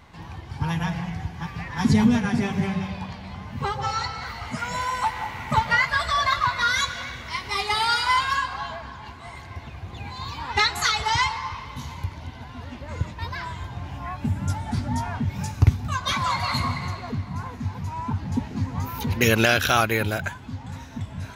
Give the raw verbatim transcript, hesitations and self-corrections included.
อะไรนะอาเชียร์เพื่อนอาเชียร์เพื่อนโฟกัสโฟกัสสู้ๆนะโฟกัสแอบใหญ่เยอะดังใส่เลยเดินแล้วข้าวเดินแล้ว